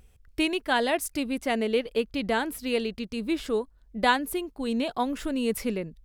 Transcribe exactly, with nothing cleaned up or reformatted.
তিনি Colors TV চ্যানেলের একটি dance reality TV show, dancing কুইনে অংশ নিয়েছিলেন।